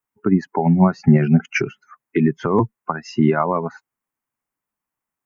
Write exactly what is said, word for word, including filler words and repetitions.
преисполнилось нежных чувств, и лицо просияло восторгом.